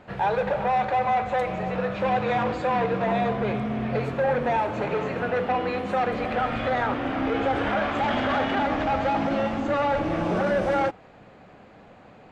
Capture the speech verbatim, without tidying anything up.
And look at Marco Martens. Is he going to try the outside of the hairpin? He's thought about it. Is he going to nip on the inside as he comes down? He doesn't touch like go, comes up the inside.